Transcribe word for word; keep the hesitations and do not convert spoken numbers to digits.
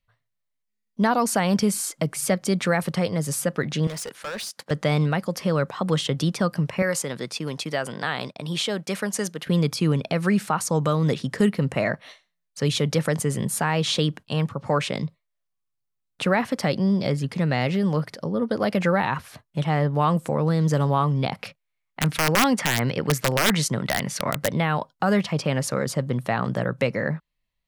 Not all scientists accepted Giraffatitan as a separate genus at first, but then Michael Taylor published a detailed comparison of the two in two thousand nine, and he showed differences between the two in every fossil bone that he could compare. So he showed differences in size, shape, and proportion. Giraffatitan, as you can imagine, looked a little bit like a giraffe. It had long forelimbs and a long neck. And for a long time, it was the largest known dinosaur, but now other titanosaurs have been found that are bigger.